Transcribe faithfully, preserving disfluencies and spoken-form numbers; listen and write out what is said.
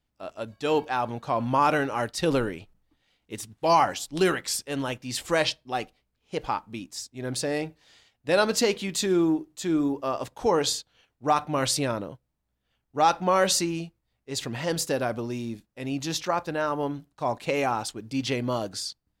a, a dope album called Modern Artillery. It's bars, lyrics, and like these fresh like hip hop beats. You know what I'm saying? Then I'm gonna take you to to uh, of course Rock Marciano. Rock Marcy is from Hempstead, I believe, and he just dropped an album called Chaos with D J Muggs.